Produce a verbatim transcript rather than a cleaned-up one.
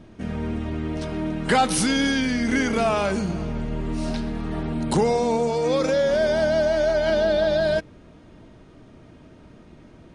gadzirirai gore